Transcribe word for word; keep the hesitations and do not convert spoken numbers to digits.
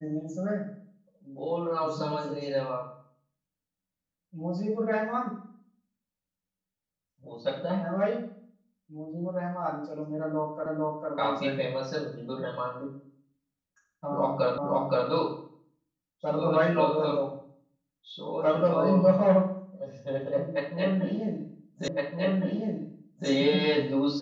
बोल रहा हूँ समझ नहीं रहे आप। मुजीबुर रहमान हो सकता है भाई, मुजीबुर रहमान। चलो मेरा लॉक करो, लॉक कर दो। काफी फेमस है मुजीबुर रहमान भी। हाँ, लॉक कर हाँ, लॉक कर दो। कर दो भाई, लॉक कर दो, कर दो भाई लॉक। बिल्कुल नहीं, बिल्कुल नहीं। तो ये दूसरा